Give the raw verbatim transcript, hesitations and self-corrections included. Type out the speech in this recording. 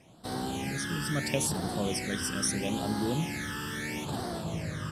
Das müssen wir mal testen, bevor wir jetzt gleich das erste Rennen angehen.